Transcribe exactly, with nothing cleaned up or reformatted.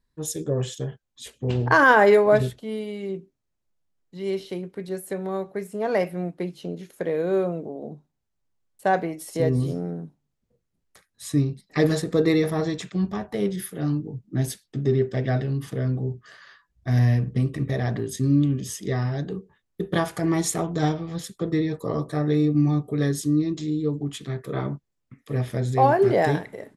você gosta? Tipo, Ah, eu acho de- que de recheio podia ser uma coisinha leve, um peitinho de frango, sabe, sim, desfiadinho. sim. Aí você poderia fazer tipo um patê de frango, né? Você poderia pegar ali um frango é, bem temperadozinho, desfiado. E para ficar mais saudável, você poderia colocar ali uma colherzinha de iogurte natural para fazer o Olha, patê.